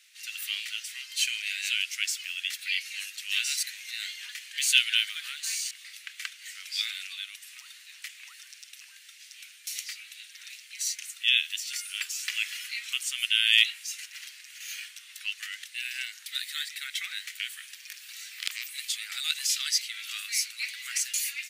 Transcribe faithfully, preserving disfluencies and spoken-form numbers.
To the farm that's from? Sure, yeah, yeah. So traceability is pretty important to us. Yeah, that's cool, yeah. We serve it over ice. Wow. A little. Yeah, it's just nice. Like, hot summer day, cold brew. Yeah, yeah. Can I, can I try it? Go for it. Actually, I like this ice cube as well. It's like a massive...